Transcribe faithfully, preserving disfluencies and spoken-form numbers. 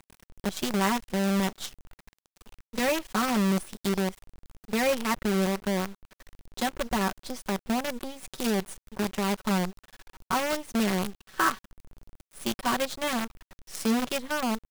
but she laughed very much. Very fine, Missy Edith. Very happy little girl. Jump about just like one of these kids will drive home. Always merry. Ha! See cottage now. Soon get home.